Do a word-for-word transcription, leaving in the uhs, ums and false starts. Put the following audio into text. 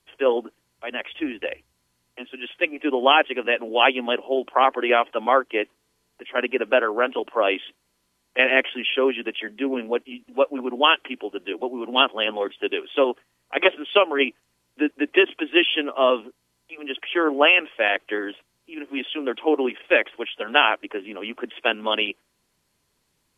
stilled by next Tuesday. And so just thinking through the logic of that and why you might hold property off the market to try to get a better rental price, and actually shows you that you're doing what you, what we would want people to do, what we would want landlords to do. So I guess in summary, the, the disposition of even just pure land factors, even if we assume they're totally fixed, which they're not, because, you know, you could spend money